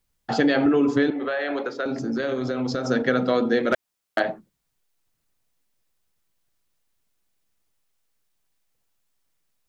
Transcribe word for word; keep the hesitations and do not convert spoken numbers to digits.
عشان يعملوا الفيلم بقى ايه متسلسل زي زي المسلسل كده، تقعد ايه مركز معاه.